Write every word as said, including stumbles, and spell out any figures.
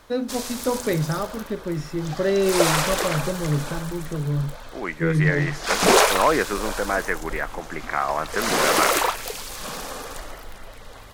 Es un poquito pesado porque pues siempre esos aparatos molestan mucho, weón. Uy, yo sí he visto. No, y eso es un tema de seguridad complicado. Antes muy raro.